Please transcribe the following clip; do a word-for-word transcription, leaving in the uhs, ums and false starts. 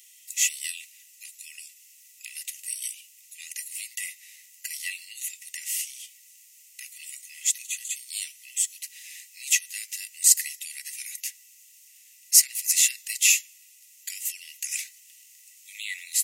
Și el, acolo, alături de ei. Cu alte cuvinte, că el nu va putea fi, dacă nu va cunoaște ceea ce ei au cunoscut, niciodată un scriitor adevărat. S-a înfățișat, deci, ca voluntar. o mie nouă sute